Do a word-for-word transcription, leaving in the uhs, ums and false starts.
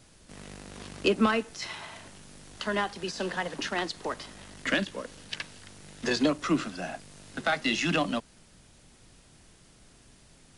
It might turn out to be some kind of a transport. Transport? There's no proof of that. The fact is, you don't know